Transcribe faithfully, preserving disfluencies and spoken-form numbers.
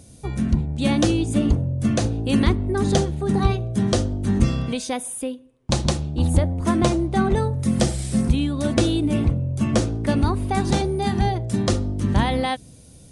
Bien usés, et maintenant je voudrais les chasser. Ils se promènent dans l'eau du robinet. Comment faire, je ne veux pas la...